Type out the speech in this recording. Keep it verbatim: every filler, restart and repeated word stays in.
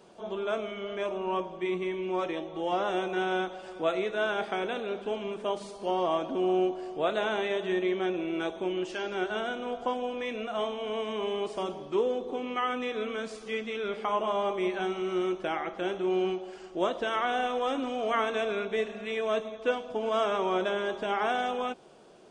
فضلا من ربهم ورضوانا وإذا حللتم فاصطادوا ولا يجرمنكم شنآن قوم أن صدوكم عن المسجد الحرام أن تعتدوا وتعاونوا على البر والتقوى ولا تعاونوا